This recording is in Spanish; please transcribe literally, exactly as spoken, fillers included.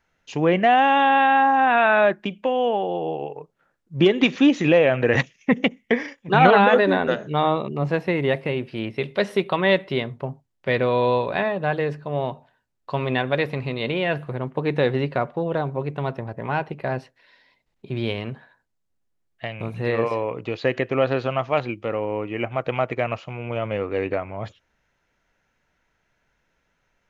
Suena tipo bien difícil, ¿eh, Andrés? No, No, no, dale, no, no, no sé si diría que difícil. Pues sí, come de tiempo, pero eh, dale, es como combinar varias ingenierías, coger un poquito de física pura, un poquito más de matemáticas y bien. en- Entonces, yo, yo sé que tú lo haces sonar fácil, pero yo y las matemáticas no somos muy amigos, que digamos.